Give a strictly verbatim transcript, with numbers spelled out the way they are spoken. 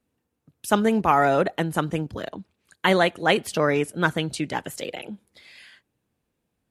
something borrowed and something blue. I like light stories, nothing too devastating.